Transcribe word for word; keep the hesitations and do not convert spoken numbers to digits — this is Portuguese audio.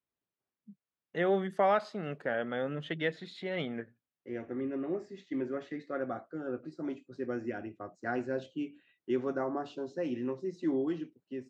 Eu ouvi falar sim, cara, mas eu não cheguei a assistir ainda. É, eu também ainda não assisti, mas eu achei a história bacana, principalmente por ser baseada em fatos reais. Acho que eu vou dar uma chance a ele. Não sei se hoje, porque